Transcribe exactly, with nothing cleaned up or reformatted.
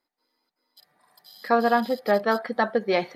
Cafodd yr anrhydedd fel cydnabyddiaeth